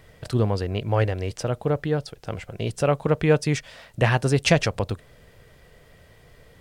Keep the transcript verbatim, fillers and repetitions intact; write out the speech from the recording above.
Tudom, az egy né- majdnem négyszer akkora piac, vagy talán most már négyszer akkora piac is, de hát azért cseh csapatok